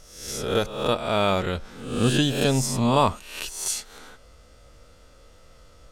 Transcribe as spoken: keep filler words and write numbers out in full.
Detta är musikens makt.